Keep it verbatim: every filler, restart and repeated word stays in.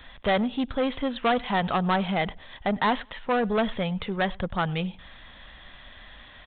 Then he placed his right hand on my head, and asked for a blessing to rest upon me.